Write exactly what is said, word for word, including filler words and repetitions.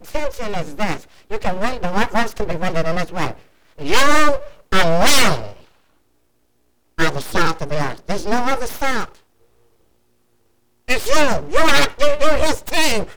same thing as this. You can read, the verse can be rendered in this way. You alone are the salt of the earth. There's no other salt. It's you. You're, you're his team.